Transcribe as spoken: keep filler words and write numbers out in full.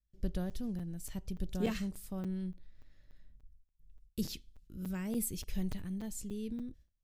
Bedeutungen. Es hat die Bedeutung ja. von, ich weiß, ich könnte anders leben.